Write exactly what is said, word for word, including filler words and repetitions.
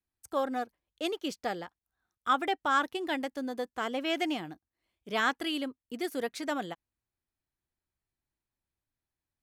Corner എനിക്ക് ഇഷ്ടല്ല. അവിടെ പാർക്കിംഗ് കണ്ടെത്തുന്നത് തലവേദനയാണ്, രാത്രിയിലും ഇത് സുരക്ഷിതമല്ല.